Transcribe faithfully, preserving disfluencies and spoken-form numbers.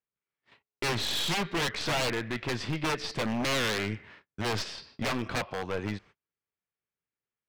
is super excited because he gets to marry this young couple that he's